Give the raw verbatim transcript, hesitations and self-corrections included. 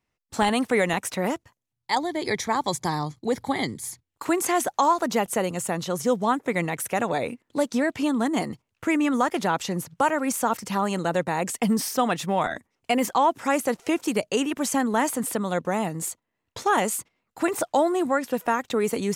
Planning for your next trip? Elevate your travel style with Quince. Quince has all the jet-setting essentials you'll want for your next getaway, like European linen, premium luggage options, buttery soft Italian leather bags, and so much more. And is all priced at fifty to eighty percent less than similar brands. Plus, Quince only works with factories that use